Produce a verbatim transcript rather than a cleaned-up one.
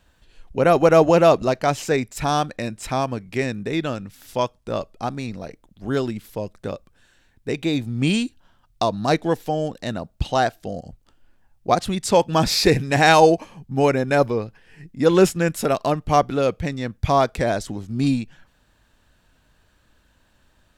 What up, what up, what up? Like I say time and time again, they done fucked up. I mean, like, really fucked up. They gave me a microphone and a platform. Watch me talk my shit now more than ever. You're listening to the Unpopular Opinion Podcast with me,